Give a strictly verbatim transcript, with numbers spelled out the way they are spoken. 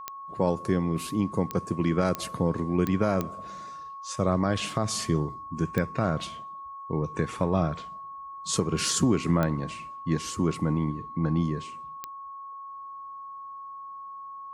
no qual temos incompatibilidades com regularidade, será mais fácil detectar ou até falar sobre as suas manhas e as suas manias.